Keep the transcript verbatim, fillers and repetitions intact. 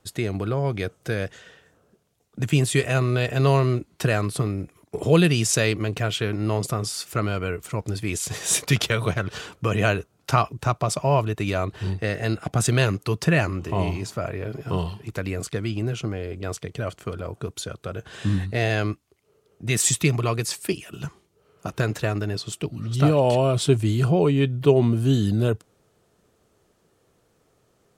Systembolaget. Det finns ju en enorm trend som håller i sig, men kanske någonstans framöver förhoppningsvis, tycker jag själv, börjar ta, tappas av lite grann. Mm. En appassimento-trend ja. i, i Sverige. Ja. Italienska viner som är ganska kraftfulla och uppsötade. Mm. Eh, det är Systembolagets fel att den trenden är så stor och stark. Ja, alltså vi har ju de viner